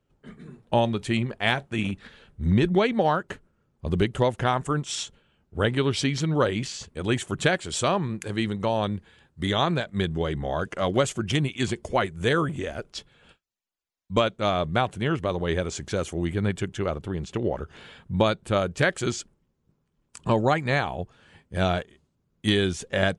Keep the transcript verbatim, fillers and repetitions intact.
on the team at the midway mark of the Big twelve Conference regular season race, at least for Texas. Some have even gone beyond that midway mark. Uh, West Virginia isn't quite there yet. But uh, Mountaineers, by the way, had a successful weekend. They took two out of three in Stillwater. But uh, Texas, uh, right now, uh, is at